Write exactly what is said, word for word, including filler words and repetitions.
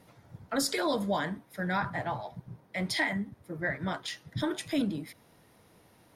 On a scale of one for not at all, and ten for very much, how much pain do you feel?